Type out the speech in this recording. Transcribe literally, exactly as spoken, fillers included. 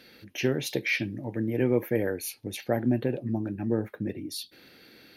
Jurisdiction over Native affairs was fragmented among a number of committees.